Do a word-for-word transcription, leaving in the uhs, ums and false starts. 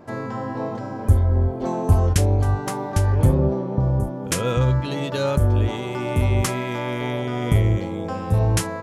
Ugly duckling.